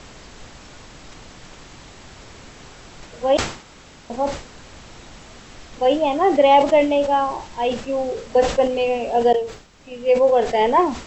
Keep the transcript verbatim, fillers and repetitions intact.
वही बहुत वही है ना, ग्रैब करने का आईक्यू बचपन में अगर चीजें वो करता है ना,